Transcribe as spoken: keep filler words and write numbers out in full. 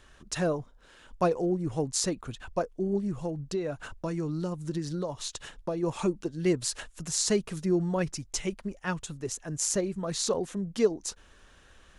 Tell, by all you hold sacred, by all you hold dear, by your love that is lost, by your hope that lives, for the sake of the Almighty, take me out of this and save my soul from guilt.